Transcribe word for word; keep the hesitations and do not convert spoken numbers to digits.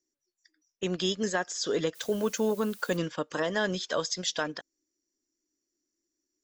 Im Gegensatz zu Elektromotoren können Verbrenner nicht aus dem Stand